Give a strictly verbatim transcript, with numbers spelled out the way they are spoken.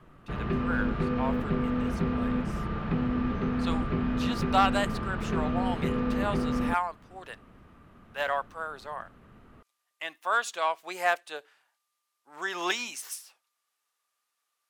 to the prayers offered in this place. So just by that scripture alone, it tells us how important that our prayers are. And first off, we have to release